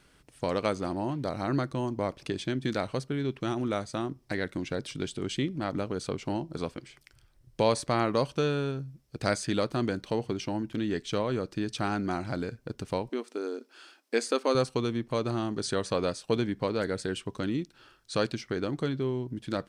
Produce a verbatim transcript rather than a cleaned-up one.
فارغ از زمان در هر مکان با اپلیکیشن میتونید درخواست بدید و توی همون لحظه هم اگر که اون شرایطش داشته باشین مبلغ به حساب شما اضافه میشه. باز پرداخت تسهیلات هم به انتخاب خود شما میتونه یک جا یا طی چند مرحله اتفاق بیفته. استفاده از خود ویپاد هم بسیار ساده است. خود ویپاد اگر سرچ بکنید سایتش رو پیدا میکنید و میتونید